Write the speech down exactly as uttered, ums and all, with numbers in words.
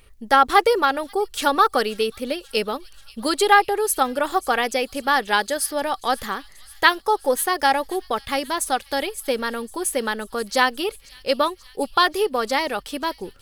ଦାଭାଦେମାନଙ୍କୁ କ୍ଷମା କରିଦେଇଥିଲେ ଏବଂ ଗୁଜରାଟରୁ ସଂଗ୍ରହ କରାଯାଇଥିବା ରାଜସ୍ୱର ଅଧା ତାଙ୍କ କୋଷାଗାରକୁ ପଠାଇବା ସର୍ତ୍ତରେ ସେମାନଙ୍କୁ ସେମାନଙ୍କ ଜାଗିର ଏବଂ ଉପାଧି ବଜାୟ ରଖିବାକୁ